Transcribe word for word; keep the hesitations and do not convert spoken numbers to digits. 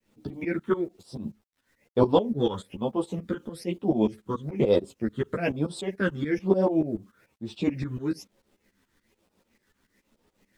Primeiro que eu, sim, eu não gosto, não tô sendo preconceituoso com as mulheres, porque pra mim o sertanejo é o, o estilo de música.